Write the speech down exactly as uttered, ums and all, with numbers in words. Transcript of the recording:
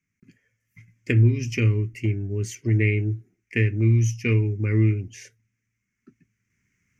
The Moose Jaw team was renamed the Moose Jaw Maroons.